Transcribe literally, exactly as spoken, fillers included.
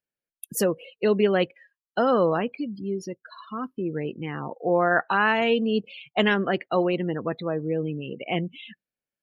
So it'll be like, oh, I could use a coffee right now, or I need, and I'm like, oh, wait a minute, what do I really need? And